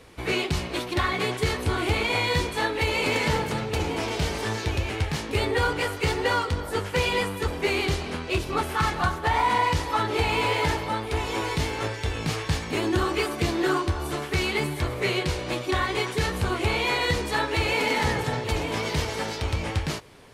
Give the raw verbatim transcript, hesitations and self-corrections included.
Ich knall die Tür zu hinter mir. Genug ist genug, zu viel ist zu viel. Ich muss einfach weg von hier. Genug ist genug, zu viel ist zu viel. Ich knall die Tür zu hinter mir.